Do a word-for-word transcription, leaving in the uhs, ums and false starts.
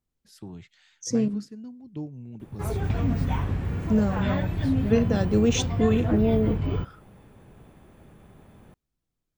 pessoas. Sim. Mas você não mudou o mundo positivamente. Não, não. Verdade. O, o,